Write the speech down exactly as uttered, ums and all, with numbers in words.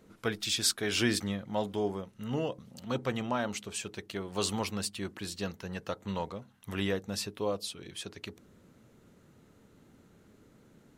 политической жизни Молдовы. Но мы понимаем, что все-таки возможностей у президента не так много влиять на ситуацию. И все-таки